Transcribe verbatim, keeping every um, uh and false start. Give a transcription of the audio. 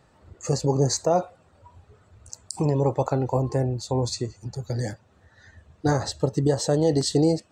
Facebooknya stuck, ini merupakan konten solusi untuk kalian. Nah, seperti biasanya di sini